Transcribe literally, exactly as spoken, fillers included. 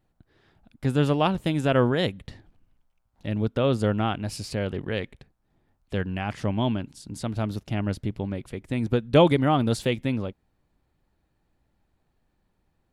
because there's a lot of things that are rigged. And with those, they're not necessarily rigged. They're natural moments. And sometimes with cameras, people make fake things. But don't get me wrong, those fake things, like,